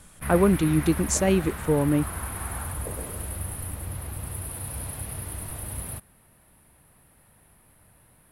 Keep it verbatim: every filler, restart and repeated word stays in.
I wonder you didn't save it for me.